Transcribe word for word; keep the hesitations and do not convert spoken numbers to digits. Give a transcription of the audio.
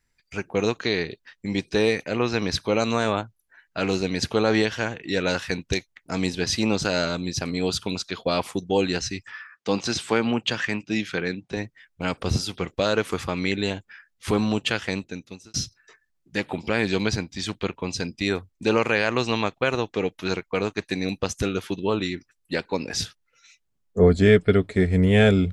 Recuerdo que invité a los de mi escuela nueva, a los de mi escuela vieja y a la gente, a mis vecinos, a mis amigos con los que jugaba fútbol y así. Entonces fue mucha gente diferente, me la pasé súper padre, fue familia, fue mucha gente. Entonces, de cumpleaños yo me sentí súper consentido. De los regalos no me acuerdo, pero pues recuerdo que tenía un pastel de fútbol y ya con eso. Oye, pero qué genial.